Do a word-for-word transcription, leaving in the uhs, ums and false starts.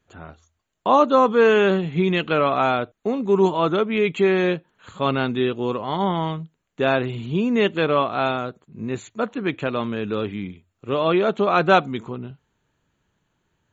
هست. آداب حین قرائت اون گروه آدابیه که خواننده قرآن در حین قرائت نسبت به کلام الهی رعایت و ادب میکنه.